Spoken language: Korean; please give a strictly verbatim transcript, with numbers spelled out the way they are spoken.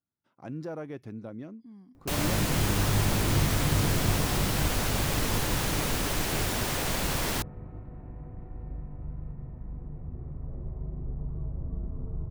안 자라게 된다면 음. 그러면